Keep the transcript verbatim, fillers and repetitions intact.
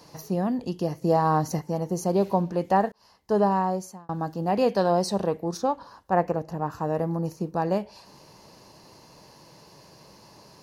y que hacía, se hacía necesario completar toda esa maquinaria y todos esos recursos para que los trabajadores municipales